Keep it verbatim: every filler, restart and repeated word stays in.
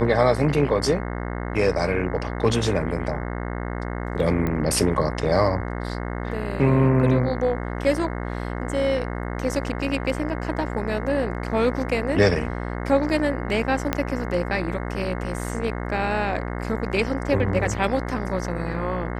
게 하나 생긴 거지 이게 나를 뭐 바꿔주진 않는다. 이런 말씀인 것 같아요. 네. 그리고 음, 뭐 계속 이제 계속 깊게 깊게 생각하다 보면은 결국에는 네네. 결국에는 내가 선택해서 내가 이렇게 됐으니까 결국 내 선택을 내가 음, 잘못한 거잖아요.